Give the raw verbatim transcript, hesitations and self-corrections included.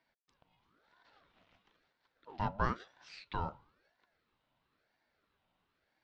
Добавь сто.